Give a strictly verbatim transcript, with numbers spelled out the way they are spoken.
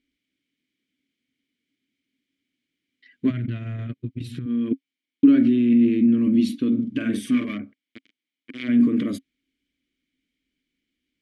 Guarda, ho visto paura che non ho visto da nessuna parte. Era in contrasto